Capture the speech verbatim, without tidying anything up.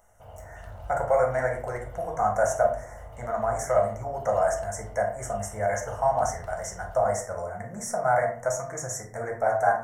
Aika paljon meilläkin kuitenkin puhutaan tästä nimenomaan Israelin juutalaisten ja sitten islamistijärjestö Hamasin välisinä taisteluina. Niin missä määrin tässä on kyse sitten ylipäätään